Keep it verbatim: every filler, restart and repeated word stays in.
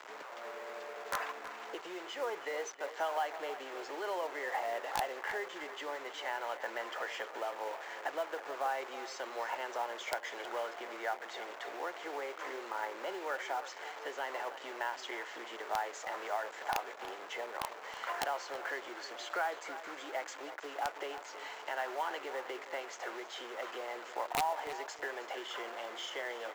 If you enjoyed this, but felt like maybe it was a little over your head, I'd encourage you to join the channel at the mentorship level. I'd love to provide you some more hands-on instruction as well as give you the opportunity to work your way through my many workshops designed to help you master your Fuji device and the art of photography in general. I'd also encourage you to subscribe to Fuji X Weekly Updates, and I want to give a big thanks to Richie again for all his experimentation and sharing of